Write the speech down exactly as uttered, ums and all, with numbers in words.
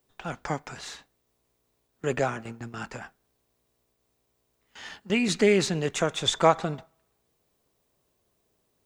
to our purpose regarding the matter. These days in the Church of Scotland,